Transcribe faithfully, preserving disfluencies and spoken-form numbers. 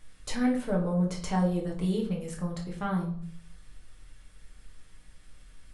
Turn for a moment to tell you that the evening is going to be fine.